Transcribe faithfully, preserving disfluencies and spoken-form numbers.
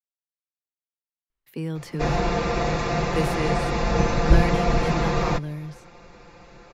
Feel to it. This is Learning in the Hollers.